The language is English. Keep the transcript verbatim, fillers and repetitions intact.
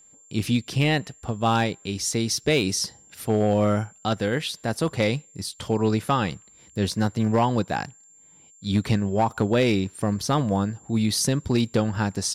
If you can't provide a safe space for others, that's okay. It's totally fine. There's nothing wrong with that. You can walk away from someone who you simply don't have the